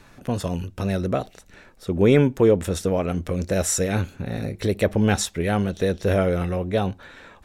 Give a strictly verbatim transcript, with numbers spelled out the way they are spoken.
på en sån paneldebatt. Så gå in på jobbfestivalen punkt se, eh, klicka på mässprogrammet, det är till höger om loggan.